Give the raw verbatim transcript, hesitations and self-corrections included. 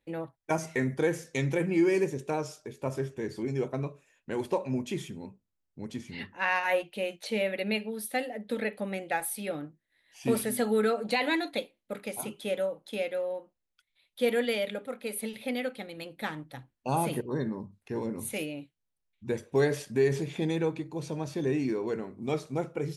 No. Estás en tres, en tres niveles, estás, estás este, subiendo y bajando. Me gustó muchísimo, muchísimo. Ay, qué chévere, me gusta el- tu recomendación. Sí, José, sí. seguro, ya lo anoté, porque Ah, sí quiero, quiero, quiero leerlo porque es el género que a mí me encanta. ah, qué Sí, bueno, qué bueno. sí. Después de ese género, ¿qué cosa más he leído? Bueno, no es, no es